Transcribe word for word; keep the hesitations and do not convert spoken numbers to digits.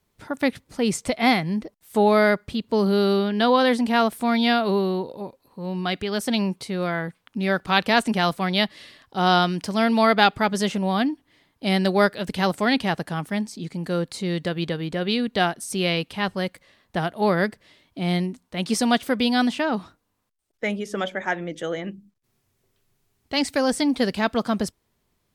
perfect place to end for people who know others in California who who might be listening to our New York podcast in California. Um, to learn more about Proposition one and the work of the California Catholic Conference, you can go to w w w dot c a catholic dot org. And thank you so much for being on the show. Thank you so much for having me, Jillian. Thanks for listening to the Capital Compass